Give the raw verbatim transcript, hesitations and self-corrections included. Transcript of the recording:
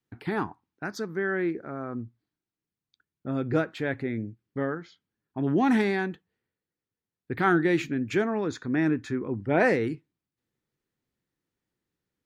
account. That's a very um, uh, gut-checking verse. On the one hand, the congregation in general is commanded to obey